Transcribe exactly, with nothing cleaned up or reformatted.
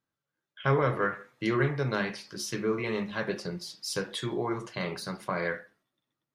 However, during the night the civilian inhabitants set two oil tanks on fire.